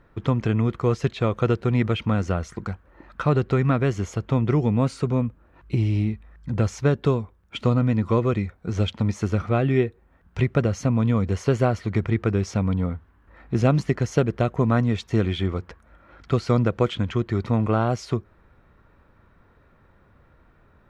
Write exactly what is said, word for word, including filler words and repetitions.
u tom trenutku osjećao kao da to nije baš moja zasluga. Kao da to ima veze sa tom drugom osobom i da sve to što ona meni govori, za što mi se zahvaljuje, pripada samo njoj, da sve zasluge pripadaju samo njoj. I zamisli kad sebe tako umanjuješ cijeli život. To se onda počne čuti u tvom glasu